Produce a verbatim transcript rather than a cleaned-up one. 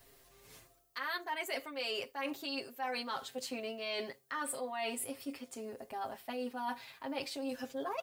And that is it from me. Thank you very much for tuning in. As always, if you could do a girl a favour and make sure you have liked